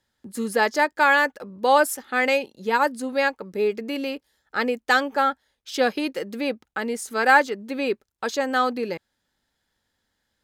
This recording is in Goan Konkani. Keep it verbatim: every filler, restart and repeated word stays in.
झुजाच्या काळांत बोस हाणें ह्या जुंव्यांक भेट दिली आनी तांकां शहीद द्वीप आनी स्वराज द्वीप अशें नांव दिलें.